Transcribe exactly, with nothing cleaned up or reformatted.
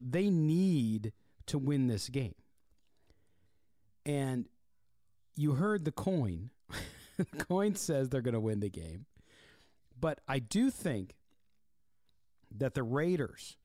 they need to win this game. And you heard the coin. The coin says they're going to win the game. But I do think that the Raiders